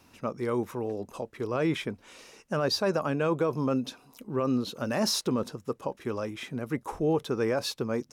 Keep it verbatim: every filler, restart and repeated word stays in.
It's not the overall population. And I say that I know government runs an estimate of the population. Every quarter they estimate